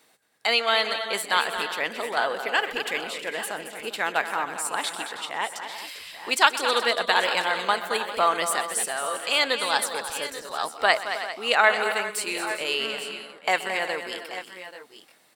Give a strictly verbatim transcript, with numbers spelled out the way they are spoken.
anyone is not a patron, hello. If you're not a patron, you should join us on patreon.com slash keeperchat. We talked a little bit about it in our monthly bonus episode and in the last few episodes as well, but we are moving to a every other week